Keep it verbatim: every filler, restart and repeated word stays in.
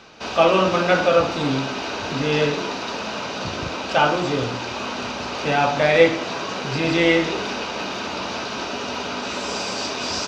કલોલ મંડળ તરફથી જે ચાલુ છે કે આપ ડાયરેક્ટ જે જે